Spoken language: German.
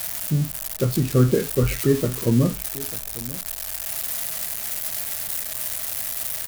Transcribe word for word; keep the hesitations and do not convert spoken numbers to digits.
dass ich heute etwas später komme.